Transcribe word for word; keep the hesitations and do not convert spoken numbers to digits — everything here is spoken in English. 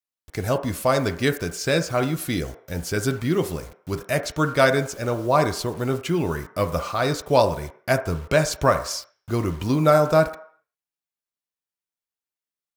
can help you find the gift that says how you feel and says it beautifully, with expert guidance and a wide assortment of jewelry of the highest quality at the best price. Go to Blue Nile dot com.